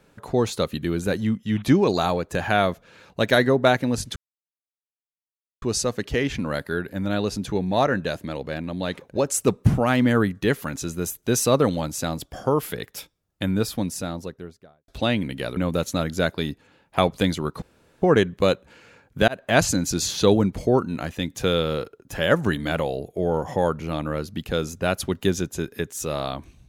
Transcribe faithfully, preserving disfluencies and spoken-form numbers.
core stuff you do is that you you do allow it to have, like, I go back and listen to to a Suffocation record, and then I listen to a modern death metal band, and I'm like, what's the primary difference? Is this this other one sounds perfect, and this one sounds like there's guys playing together. No, that's not exactly how things are recorded, but that essence is so important, I think, to to every metal or hard genres, because that's what gives it its uh